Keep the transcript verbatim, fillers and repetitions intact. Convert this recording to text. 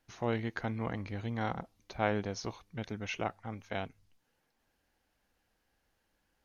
Folge kann nur ein geringer Teil der Suchtmittel beschlagnahmt werden.